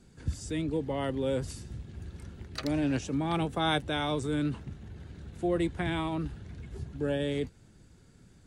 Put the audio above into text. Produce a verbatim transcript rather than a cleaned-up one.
single barbless, running a Shimano five thousand, forty pound braid.